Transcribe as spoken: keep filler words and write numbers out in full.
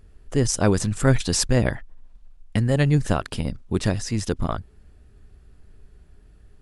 This I was in fresh despair, and then a new thought came, which I seized upon.